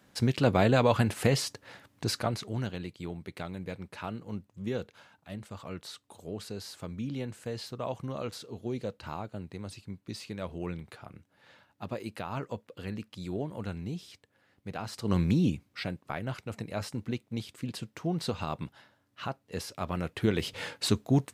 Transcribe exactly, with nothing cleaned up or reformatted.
ist mittlerweile aber auch ein Fest, das ganz ohne Religion begangen werden kann und wird. Einfach als großes Familienfest oder auch nur als ruhiger Tag, an dem man sich ein bisschen erholen kann. Aber egal ob Religion oder nicht, mit Astronomie scheint Weihnachten auf den ersten Blick nicht viel zu tun zu haben. Hat es aber natürlich. So gut